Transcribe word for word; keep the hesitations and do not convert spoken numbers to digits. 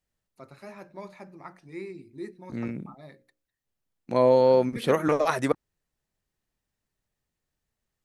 فتخيل هتموت حد معاك ليه؟ ليه تموت حد مم. معاك؟ ما هو مش هروح تفتكر لوحدي بقى.